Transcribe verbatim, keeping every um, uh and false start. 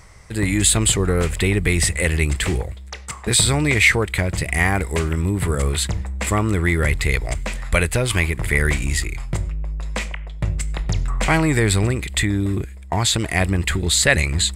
to use some sort of database editing tool. This is only a shortcut to add or remove rows from the rewrite table, but it does make it very easy. Finally, there's a link to Awesome Admin Tools settings